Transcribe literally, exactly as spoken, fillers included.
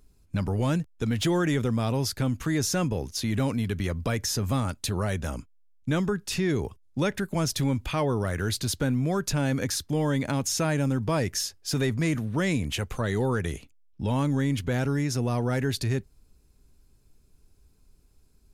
Number one, the majority of their models come pre-assembled, so you don't need to be a bike savant to ride them. Number two, Lectric wants to empower riders to spend more time exploring outside on their bikes, so they've made range a priority. Long-range batteries allow riders to hit